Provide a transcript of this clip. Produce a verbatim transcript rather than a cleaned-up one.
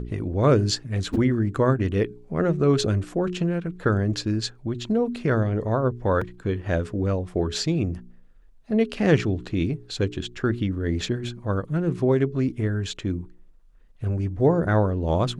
It was, as we regarded it, one of those unfortunate occurrences which no care on our part could have well foreseen, and a casualty, such as turkey raisers, are unavoidably heirs to, and we bore our loss